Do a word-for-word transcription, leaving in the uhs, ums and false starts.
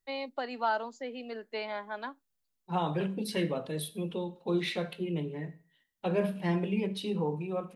में परिवारों से ही मिलते हैं, है ना। हाँ बिल्कुल सही बात है, इसमें तो कोई शक ही नहीं है। अगर फैमिली अच्छी होगी और